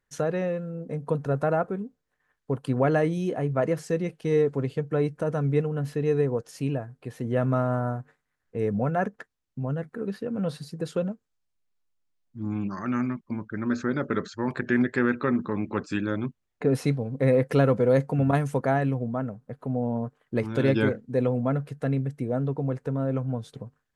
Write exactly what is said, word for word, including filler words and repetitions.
pensar en, en contratar a Apple, porque igual ahí hay varias series que, por ejemplo, ahí está también una serie de Godzilla que se llama eh, Monarch, Monarch creo que se llama, no sé si te suena. No, no, no, como que no me suena, pero supongo que tiene que ver con, con Godzilla, ¿no? Que sí, po, eh, es claro, pero es como más enfocada en los humanos, es como la Ah, historia ya. que, de los humanos que están investigando como el tema de los monstruos.